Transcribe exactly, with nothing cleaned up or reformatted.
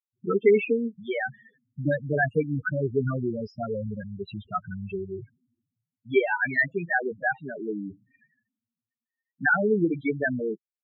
rotation. Yeah. But but I think because Rinaldi was starting, I guess he was talking on J D. Yeah, I mean, I think that would definitely not only would it give them a